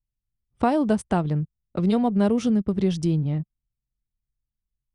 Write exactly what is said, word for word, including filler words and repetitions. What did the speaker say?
Файл доставлен, в нем обнаружены повреждения.